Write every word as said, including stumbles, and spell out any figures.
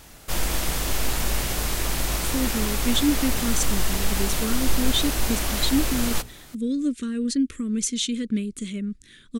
For the Vision Group last November, with his wild worship, his passionate love, of all the vows and promises she had made to him,